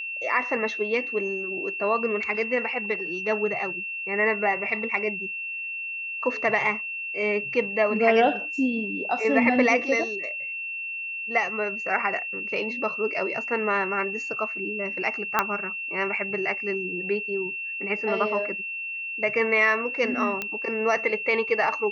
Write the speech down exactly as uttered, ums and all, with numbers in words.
عارفة المشويات وال- والطواجن والحاجات دي، انا بحب الجو ده قوي يعني، انا ب- بحب الحاجات دي. كفتة بقى، آه، كبدة والحاجات دي. جربتي يعني قصر بحب المندي الاكل وكده؟ ال... لا، ما بصراحة لا، ما تلاقينيش بخرج قوي اصلا، ما, ما عنديش ثقة في, ال... في الاكل بتاع بره يعني، انا بحب الاكل البيتي ومن حيث النظافة ايوه. وكده. لكن يعني ممكن اه ممكن من وقت للتاني كده اخرج